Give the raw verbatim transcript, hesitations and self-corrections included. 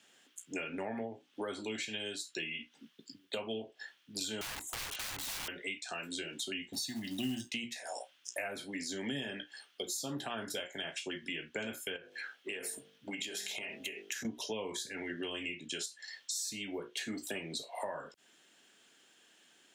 the normal resolution is, the double zoom, an eight times zoom. So you can see we lose detail as we zoom in, but sometimes that can actually be a benefit if we just can't get too close and we really need to just see what two things are.